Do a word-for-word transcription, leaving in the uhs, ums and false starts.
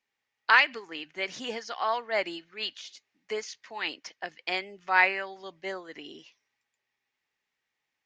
I believe that he has already reached this point of inviolability.